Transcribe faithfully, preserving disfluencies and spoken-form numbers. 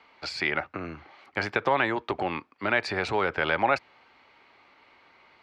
siinä. Mm. Ja sitten toinen juttu, kun menet siihen suojatelleen, monesti